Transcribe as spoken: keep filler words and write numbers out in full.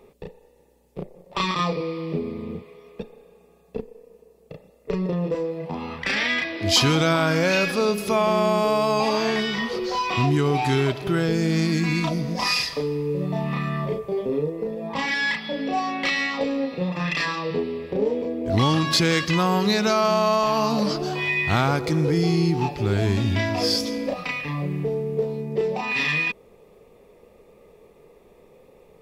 Should I ever fall from your good grace, it won't take long at all, I can be replaced.